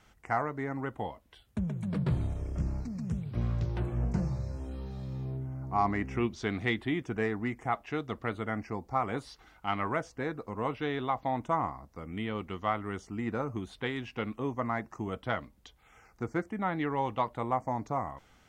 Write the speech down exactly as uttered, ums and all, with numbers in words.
Caribbean Report. Army troops in Haiti today recaptured the presidential palace and arrested Roger Lafontaine, the neo-Duvalierist leader who staged an overnight coup attempt. The fifty-nine-year-old Doctor Lafontaine